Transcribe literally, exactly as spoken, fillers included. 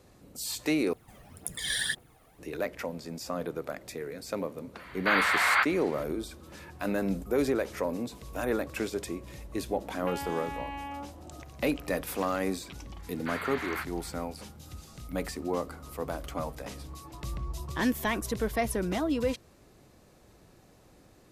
steal the electrons inside of the bacteria, some of them. We manage to steal those, and then those electrons, that electricity, is what powers the robot. Eight dead flies in the microbial fuel cells makes it work for about twelve days. And thanks to Professor Mel Uish,